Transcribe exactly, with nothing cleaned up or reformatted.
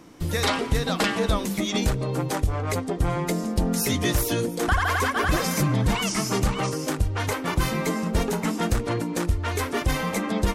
Get down, get down, get down, Fili. See this too.